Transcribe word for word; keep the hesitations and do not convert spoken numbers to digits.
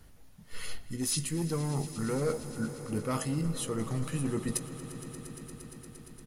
Il est situé dans le de Paris, sur le campus de l'hôpital.